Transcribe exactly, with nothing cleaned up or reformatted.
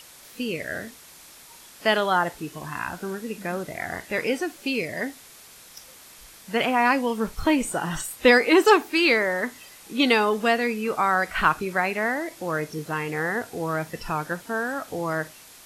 fear that a lot of people have, and we're going to go there. There is a fear that A I will replace us. There is a fear, you know, whether you are a copywriter or a designer or a photographer or